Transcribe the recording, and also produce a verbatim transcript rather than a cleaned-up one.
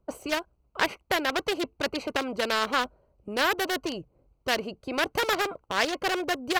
अस्य अष्टनवतिः प्रतिशतं जनाः न ददति, तर्हि किमर्थमहम् आयकरं दद्या?